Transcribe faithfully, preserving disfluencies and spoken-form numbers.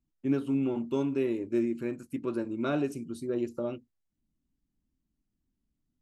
tienes un montón de, de diferentes tipos de animales, inclusive ahí estaban